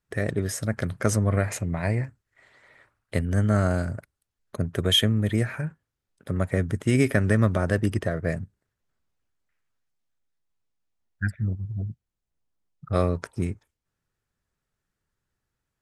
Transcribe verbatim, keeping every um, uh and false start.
تهيألي، بس انا كان كذا مرة يحصل معايا ان انا كنت بشم ريحة. لما كانت بتيجي كان دايما بعدها بيجي تعبان. اه كتير.